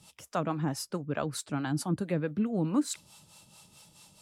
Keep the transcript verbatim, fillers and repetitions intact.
av de här stora ostronen som tog över blåmus.